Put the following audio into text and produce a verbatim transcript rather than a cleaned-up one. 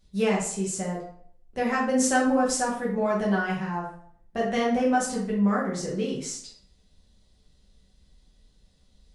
Yes, he said. There have been some who have suffered more than I have, but then they must have been martyrs at least.